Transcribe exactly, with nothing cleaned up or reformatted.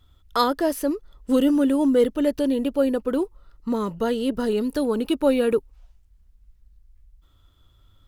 ఆకాశం ఉరుములు, మెరుపులతో నిండిపోయినప్పుడు మా అబ్బాయి భయంతో వణికిపోయాడు.